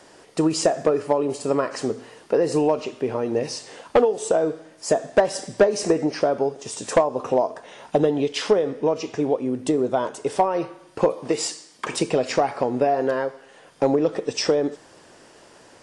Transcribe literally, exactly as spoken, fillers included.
do we set both volumes to the maximum? But there's logic behind this. And also set best, bass, mid and treble just to twelve o'clock, and then you trim logically what you would do with that. If I put this particular track on there now and we look at the trim,